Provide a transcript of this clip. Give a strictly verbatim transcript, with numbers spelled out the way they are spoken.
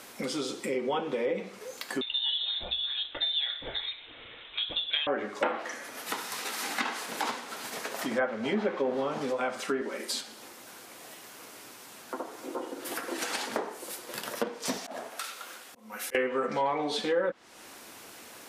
This is a one day hourly clock. If you have a musical one, you'll have three weights. One of my favorite models here.